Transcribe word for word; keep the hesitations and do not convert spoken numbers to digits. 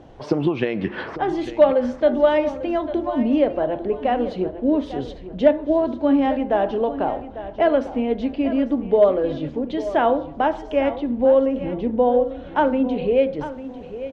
Temos o Geng. As escolas estaduais têm autonomia para aplicar os recursos de acordo com a realidade local. Elas têm adquirido bolas de futsal, basquete, vôlei, handebol, além de redes